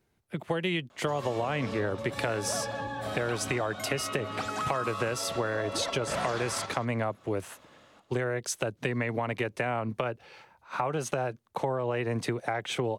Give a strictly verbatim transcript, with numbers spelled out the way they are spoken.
Like, where do you draw the line here? Because there's the artistic part of this where it's just artists coming up with lyrics that they may want to get down, but how does that correlate into actual